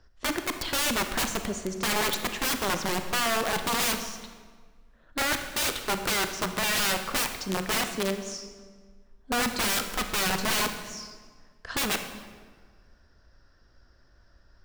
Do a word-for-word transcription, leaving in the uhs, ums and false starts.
Look at the terrible precipices down which the travellers may fall and be lost. And the frightful gulfs of barrier cracked in the glaciers. And the dark profound lakes, covered